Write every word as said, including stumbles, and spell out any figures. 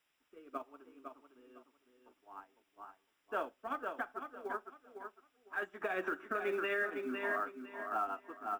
say about what it means to live, why, why. So, Proverbs chapter four, as you guys are turning there, you are uh,